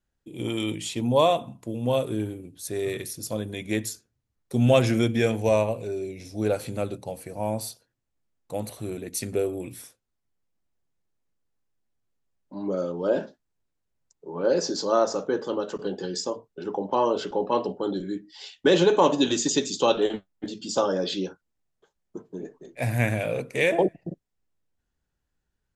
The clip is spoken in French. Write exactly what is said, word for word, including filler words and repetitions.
Euh, chez moi, pour moi, euh, c'est, ce sont les Nuggets que moi je veux bien voir euh, jouer la finale de conférence contre les Timberwolves. Bah, ouais, ouais, ce sera, ça peut être un match-up intéressant. Je comprends, je comprends ton point de vue. Mais je n'ai pas envie de laisser cette histoire de M V P sans réagir. Ok.